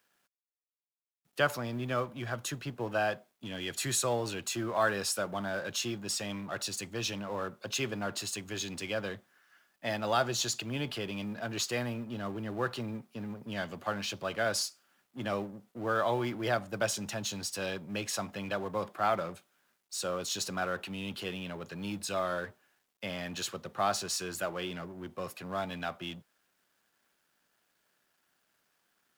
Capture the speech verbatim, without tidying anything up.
Definitely. And you know, you have two people that, you know, you have two souls or two artists that want to achieve the same artistic vision or achieve an artistic vision together. And a lot of it's just communicating and understanding, you know, when you're working in, you know, have a partnership like us, you know, we're always, we have the best intentions to make something that we're both proud of. So it's just a matter of communicating, you know, what the needs are and just what the process is. That way, you know, we both can run and not be